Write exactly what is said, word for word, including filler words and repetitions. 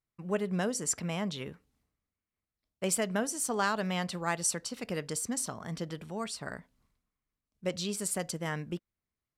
What did Moses command you? They said, Moses allowed a man to write a certificate of dismissal and to divorce her. But Jesus said to them,